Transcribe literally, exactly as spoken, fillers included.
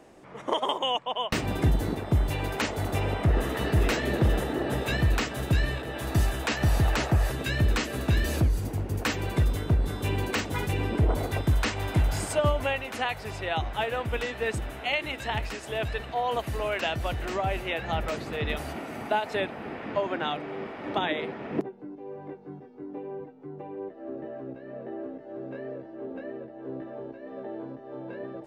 So many taxis here. I don't believe there's any taxis left in all of Florida but right here at Hard Rock Stadium. That's it. Over and out. Bye.